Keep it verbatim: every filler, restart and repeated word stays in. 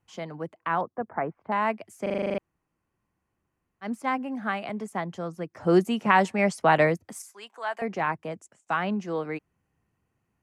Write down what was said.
without the price tag. Say I'm snagging high-end essentials like cozy cashmere sweaters, sleek leather jackets, fine jewelry,